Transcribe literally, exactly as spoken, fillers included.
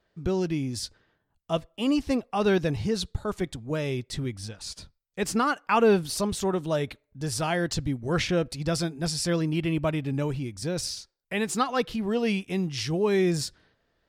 abilities of anything other than his perfect way to exist. It's not out of some sort of like desire to be worshipped. He doesn't necessarily need anybody to know he exists. And it's not like he really enjoys